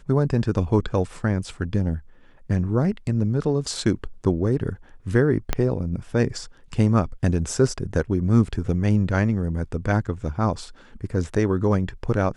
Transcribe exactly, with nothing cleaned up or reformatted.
We went into the Hotel France for dinner, and right in the middle of soup, the waiter, very pale in the face, came up and insisted that we move to the main dining room at the back of the house, because they were going to put out